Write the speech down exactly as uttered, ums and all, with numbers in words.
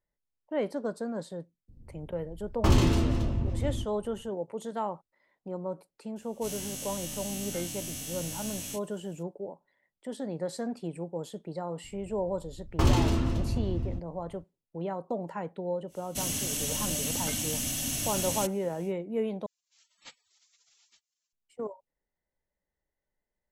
对，这个真的是挺对的，就动物界的，有些时候就是我不知道你有没有听说过，就是关于中医的一些理论，他们说就是如果就是你的身体如果是比较虚弱或者是比较寒气一点的话，就不要动太多，就不要让自己流汗流太多，不然的话越来越越运动就